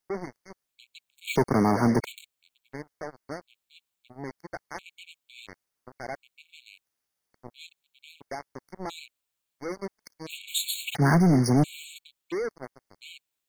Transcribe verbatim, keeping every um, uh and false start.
شكرا على حبك. احنا عادي من زمان